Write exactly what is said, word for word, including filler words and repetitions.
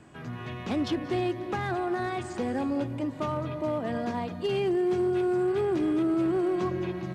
And your big brown eyes said I'm looking for a boy like you.